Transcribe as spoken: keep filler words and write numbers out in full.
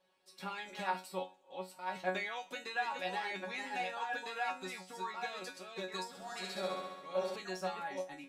time capsules, and they opened it up, and when they opened it up, the story goes that this horny toad opened his eyes, and he